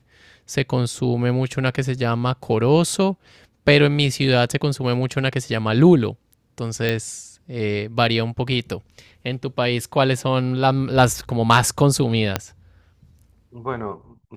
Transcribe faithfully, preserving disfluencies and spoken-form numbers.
se consume mucho una que se llama corozo, pero en mi ciudad se consume mucho una que se llama lulo. Entonces eh, varía un poquito. En tu país, ¿cuáles son la- las como más consumidas? Bueno.